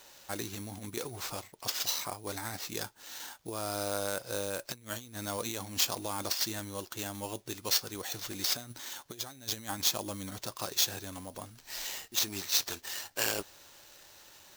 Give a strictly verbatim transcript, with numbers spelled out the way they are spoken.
عليهم وهم بأوفر الصحة والعافية، وأن يعيننا وإياهم إن شاء الله على الصيام والقيام وغض البصر وحفظ اللسان، ويجعلنا جميعا إن شاء الله من عتقاء شهر رمضان. جميل جدا.